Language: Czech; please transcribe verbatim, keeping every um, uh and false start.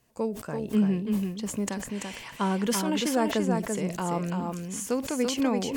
koukají. Mm-hmm, mm-hmm. Přesně tak. Přesně tak. A kdo jsou a naši kdo zákazníci? zákazníci? Um, jsou to většinou, většinou